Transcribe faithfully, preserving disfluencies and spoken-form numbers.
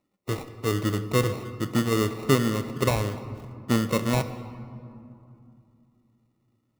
El director ejecutivo de Genius Brands International